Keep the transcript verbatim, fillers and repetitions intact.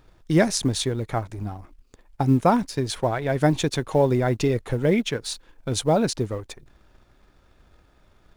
Yes, Monsieur le Cardinal, and that is why I venture to call the idea courageous as well as devoted.